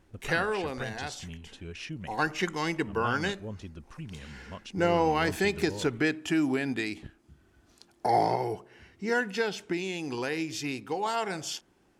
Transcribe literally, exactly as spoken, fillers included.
Carolyn asked, me to a shoemaker, aren't you going to burn it? Wanted the premium much no, I think it's a bit too windy. Oh, you're just being lazy. Go out and